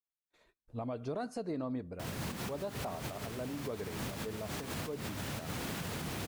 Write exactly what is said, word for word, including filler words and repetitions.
La maggioranza dei nomi ebrei fu adattata alla lingua greca della Settuaginta.